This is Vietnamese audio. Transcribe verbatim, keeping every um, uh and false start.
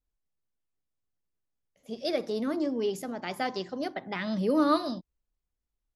Thì ý là chị nói Như Nguyệt, sao mà tại sao chị không nhớ Bạch Đằng, hiểu không?